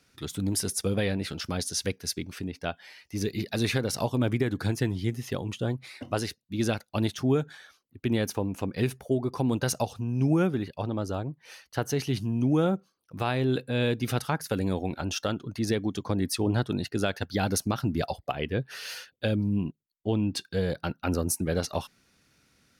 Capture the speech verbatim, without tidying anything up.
Bloß du nimmst das Zwölfer ja nicht und schmeißt es weg. Deswegen finde ich da diese, ich, also ich höre das auch immer wieder, du kannst ja nicht jedes Jahr umsteigen. Was ich, wie gesagt, auch nicht tue. Ich bin ja jetzt vom, vom elf Pro gekommen und das auch nur, will ich auch nochmal sagen, tatsächlich nur, weil äh, die Vertragsverlängerung anstand und die sehr gute Konditionen hat und ich gesagt habe, ja, das machen wir auch beide. Ähm, und äh, an, ansonsten wäre das auch